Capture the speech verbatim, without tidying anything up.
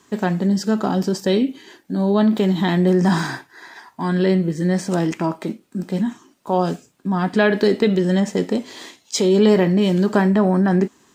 కంటిన్యూస్గా కాల్స్ వస్తాయి. No one can handle the online business while talking. ఓకేనా, call మాట్లాడుతూ అయితే బిజినెస్ అయితే చేయలేరండి. ఎందుకంటే ఓన్లీ అందుకే